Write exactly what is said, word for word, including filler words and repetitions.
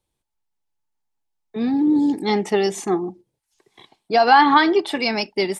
Hımm, enteresan. Ya, ben hangi tür yemekleri